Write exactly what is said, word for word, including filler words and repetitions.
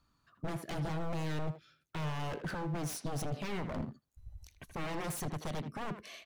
with a young man uh, who was using heroin. For a less sympathetic group,